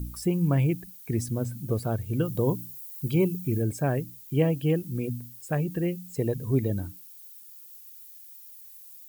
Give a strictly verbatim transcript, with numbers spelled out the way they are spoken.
ᱵᱚᱠᱥᱤᱝ ᱢᱟᱹᱦᱤᱛ ᱠᱨᱤᱥᱢᱟᱥ ᱫᱚᱥᱟᱨ ᱦᱤᱞᱳᱜ ᱫᱚ ᱜᱮᱞ ᱤᱨᱟᱹᱞ ᱥᱟᱭ ᱮᱭᱟᱭᱜᱮᱞ ᱢᱤᱛ ᱥᱟᱹᱦᱤᱛ ᱨᱮ ᱥᱮᱞᱮᱫ ᱦᱩᱭ ᱞᱮᱱᱟ ᱾